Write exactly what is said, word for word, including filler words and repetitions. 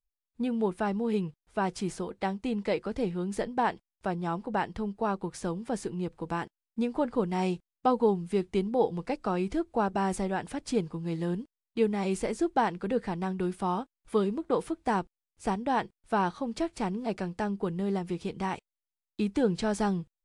Nhưng một vài mô hình và chỉ số đáng tin cậy có thể hướng dẫn bạn và nhóm của bạn thông qua cuộc sống và sự nghiệp của bạn. Những khuôn khổ này bao gồm việc tiến bộ một cách có ý thức qua ba giai đoạn phát triển của người lớn. Điều này sẽ giúp bạn có được khả năng đối phó với mức độ phức tạp, gián đoạn và không chắc chắn ngày càng tăng của nơi làm việc hiện đại. Ý tưởng cho rằng